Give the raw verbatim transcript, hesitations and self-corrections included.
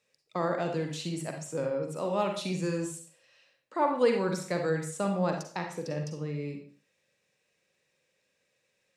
our other cheese episodes. A lot of cheeses probably were discovered somewhat accidentally.